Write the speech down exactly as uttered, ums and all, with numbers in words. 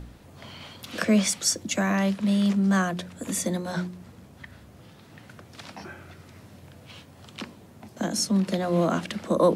Crisps drive me mad at the cinema. That's something I won't have to put up